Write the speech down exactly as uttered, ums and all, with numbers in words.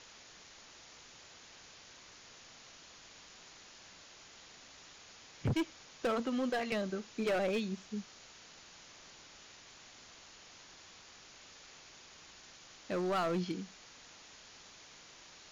Todo mundo olhando. Pior é isso. É o auge.